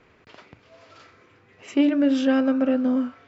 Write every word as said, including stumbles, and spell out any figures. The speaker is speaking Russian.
фильмы с жаном рено